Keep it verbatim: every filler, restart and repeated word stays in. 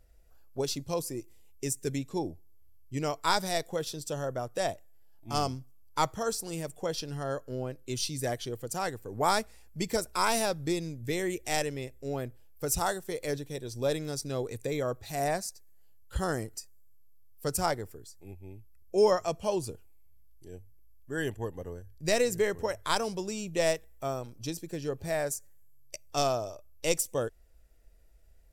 what she posted is to be cool. You know, I've had questions to her about that. Mm. Um, I personally have questioned her on if she's actually a photographer. Why? Because I have been very adamant on photography educators letting us know if they are past, current photographers mm-hmm. or a poser. Yeah. Very important, by the way. That is very, very important. important. I don't believe that um, just because you're a past uh, expert